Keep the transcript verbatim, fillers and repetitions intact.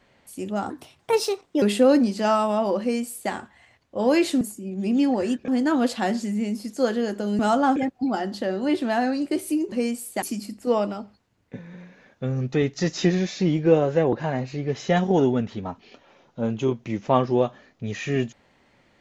习惯。但是有时候你知道吗？我会想，我为什么行？明明我一天会那么长时间去做这个东西，我要浪费完成，为什么要用一个星期想去去做呢？嗯，对，这其实是一个在我看来是一个先后的问题嘛。嗯，就比方说你是